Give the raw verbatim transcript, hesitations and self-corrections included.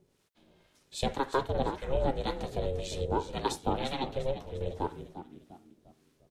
Si è trattato della prima diretta televisiva nella storia della tivù pubblica.